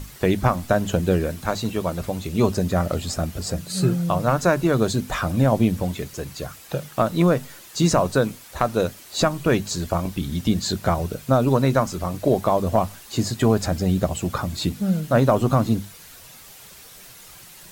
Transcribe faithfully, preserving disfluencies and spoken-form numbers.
肥胖单纯的人，他心血管的风险又增加了 百分之二十三。 是好，然后再来第二个是糖尿病风险增加。对啊、呃，因为肌少症它的相对脂肪比一定是高的，那如果内脏脂肪过高的话，其实就会产生胰岛素抗性。嗯，那胰岛素抗性